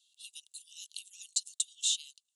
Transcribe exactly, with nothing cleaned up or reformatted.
He went quietly round to the tall shed